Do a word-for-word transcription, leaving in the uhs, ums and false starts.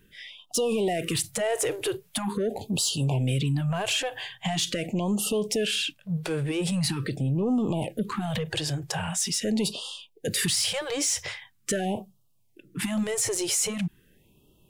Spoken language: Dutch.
Tegelijkertijd heb je toch ook, misschien wat meer in de marge, hashtag non-filter beweging zou ik het niet noemen, maar ook wel representaties. Hè. Dus het verschil is dat veel mensen zich zeer